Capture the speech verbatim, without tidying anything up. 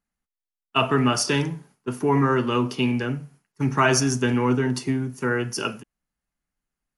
Upper Mustang, the former Low Kingdom, comprises the northern two-thirds of the